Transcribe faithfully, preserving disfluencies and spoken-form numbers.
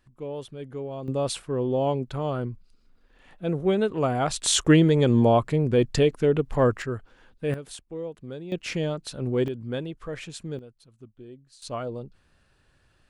Gauls may go on thus for a long time, and when at last, screaming and mocking, they take their departure, they have spoilt many a chance and wasted many precious minutes of the big, silent,